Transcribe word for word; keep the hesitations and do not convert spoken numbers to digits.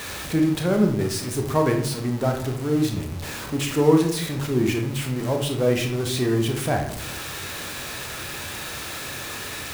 To determine this is the province of inductive reasoning, which draws its conclusions from the observation of a series of facts.